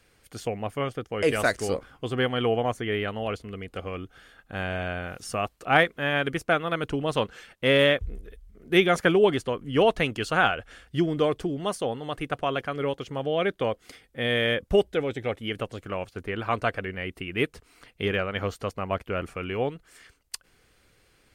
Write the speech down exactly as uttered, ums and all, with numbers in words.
Efter sommarfönstret var ju fiasko. Så. Och så blev man ju lova massa grejer i januari som de inte höll. Eh, så att, nej, eh, det blir spännande med Tomasson. Eh, det är ganska logiskt då. Jag tänker så här. Jon Dahl Tomasson, om man tittar på alla kandidater som har varit då. Eh, Potter var ju såklart givet att han skulle av sig till. Han tackade ju nej tidigt. Redan i höstas när han var aktuell för Lyon.